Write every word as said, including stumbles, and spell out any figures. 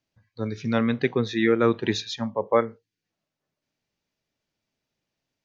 donde finalmente consiguió la autorización papal.